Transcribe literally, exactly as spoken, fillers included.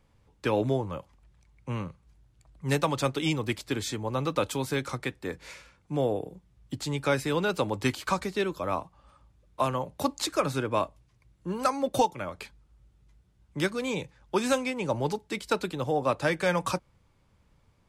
って思うのよ。うん。ネタもちゃんといいのできてるし、もうなんだったら調整かけて、もう、いち、にかい戦用のやつはもうできかけてるから、あの、こっちからすれば、なんも怖くないわけ。逆に、おじさん芸人が戻ってきた時の方が大会の勝